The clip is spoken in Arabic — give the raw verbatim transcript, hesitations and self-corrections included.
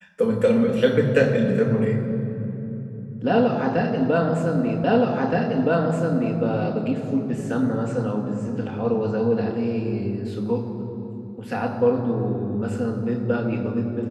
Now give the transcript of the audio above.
طب انت لما بتحب تتقل بتاكل ايه؟ لا لو هتقل بقى مثلا بي... لا لو هتقل بقى مثلا بيبقى بجيب فول بالسمنة مثلا أو بالزيت الحار وأزود عليه سجق. وساعات برضو مثلا بيض بقى بيبقى بيض